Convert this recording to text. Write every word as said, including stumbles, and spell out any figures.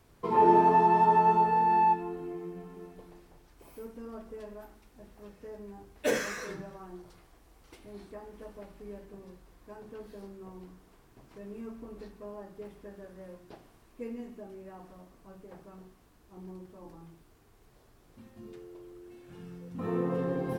Tutto terra e fraterna e davanti, encanta per fia tu, canta il teu nom, veniu a contemplar la gesta de Déu, que n'és admirable el que fan amb el home.